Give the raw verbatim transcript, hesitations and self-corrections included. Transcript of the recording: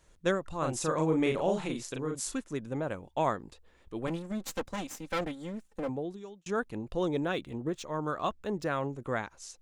Thereupon Sir Owen made all haste and rode swiftly to the meadow, armed. But when he reached the place he found a youth in a mouldy old jerkin pulling a knight in rich armour up and down the grass.